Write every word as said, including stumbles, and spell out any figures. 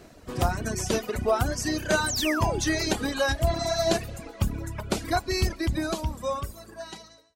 È sempre quasi irraggiungibile capirvi più.